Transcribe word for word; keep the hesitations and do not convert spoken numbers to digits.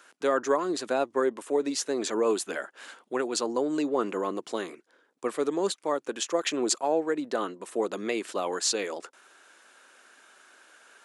There are drawings of Avebury before these things arose there, when it was a lonely wonder on the plain, but for the most part the destruction was already done before the Mayflower sailed.